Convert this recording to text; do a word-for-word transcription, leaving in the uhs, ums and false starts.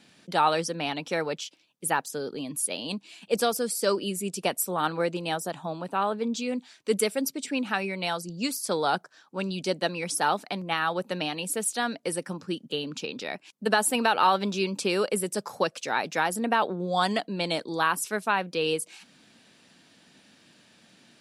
dollars a manicure, which is absolutely insane. It's also so easy to get salon-worthy nails at home with Olive and June. The difference between how your nails used to look when you did them yourself and now with the Mani system is a complete game changer. The best thing about Olive and June, too, is it's a quick dry. Dries in about one minute, lasts for five days.